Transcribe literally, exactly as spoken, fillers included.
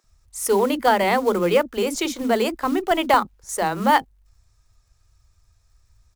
சோனிக்காரன் ஒரு வழியா play station விலைய கம்மி பண்ணிட்டான். செம்ம.